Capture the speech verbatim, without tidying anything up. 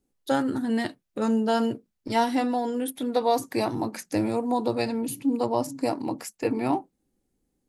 Ben hani önden ya hem onun üstünde baskı yapmak istemiyorum. O da benim üstümde baskı yapmak istemiyor.